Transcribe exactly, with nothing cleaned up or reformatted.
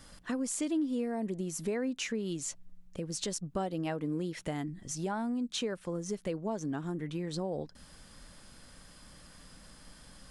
I was sitting here under these very trees. They was just budding out in leaf then, as young and cheerful as if they wasn't a hundred years old.